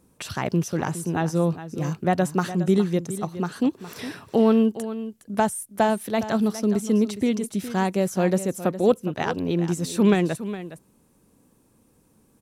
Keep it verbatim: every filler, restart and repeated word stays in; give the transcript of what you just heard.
schreiben zu lassen. Also, also ja, wer das machen wer das will, machen wird es auch machen. Und, und was da vielleicht auch noch so ein bisschen mitspielt, ist die Frage, soll das jetzt verboten werden, eben dieses Schummeln, das